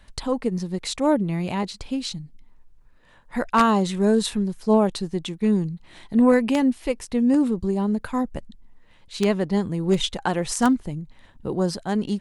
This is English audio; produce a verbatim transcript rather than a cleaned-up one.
tokens of extraordinary agitation. Her eyes rose from the floor to the dragoon, and were again fixed immovably on the carpet. She evidently wished to utter something, but was unequal